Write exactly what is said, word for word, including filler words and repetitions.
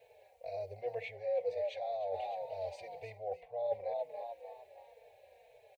uh, the memories you have as a child uh, seem to be more prominent.